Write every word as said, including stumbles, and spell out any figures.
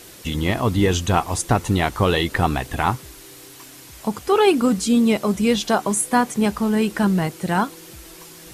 godzinie odjeżdża ostatnia kolejka metra? O której godzinie odjeżdża ostatnia kolejka metra?